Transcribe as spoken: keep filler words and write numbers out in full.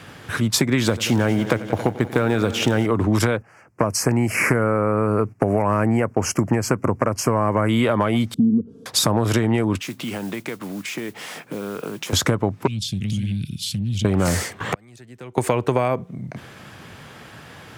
Chlíci, když začínají, tak pochopitelně začínají od hůře placených e, povolání a postupně se propracovávají a mají tím samozřejmě určitý handicap vůči e, české populaci. Samozřejmě. Paní ředitelko Faltová,